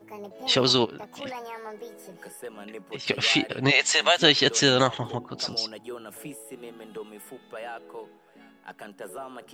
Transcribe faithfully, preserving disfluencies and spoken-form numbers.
Ich habe so... Ich, viel, nee, erzähl weiter, ich erzähle danach noch mal kurz was.